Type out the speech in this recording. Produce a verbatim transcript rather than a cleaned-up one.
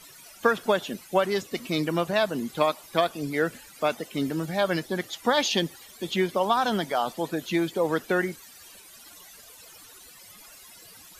First question, what is the kingdom of heaven? He's talk, talking here about the kingdom of heaven. It's an expression that's used a lot in the Gospels. It's used over thirty